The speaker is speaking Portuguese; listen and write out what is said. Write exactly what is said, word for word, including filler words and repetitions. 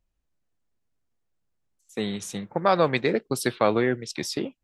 Sim, sim. Como é o nome dele que você falou e eu me esqueci?